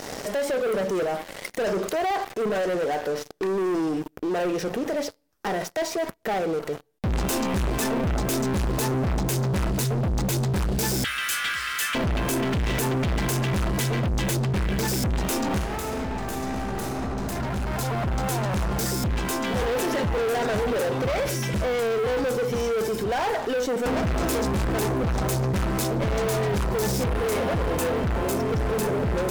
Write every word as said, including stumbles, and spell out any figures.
Esta es divulgativa, traductora y madre de gatos. Mi maravilloso Twitter es Anastasia K N T. Bueno, este es el programa número tres, eh, lo hemos decidido titular Los informáticos. Eh, como siempre, bueno,